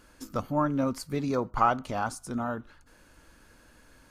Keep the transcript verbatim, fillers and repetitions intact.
the Horn Notes video podcasts and our